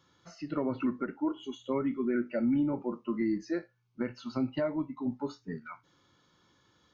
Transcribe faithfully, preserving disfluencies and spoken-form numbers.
Si trova sul percorso storico del Cammino Portoghese verso Santiago di Compostela.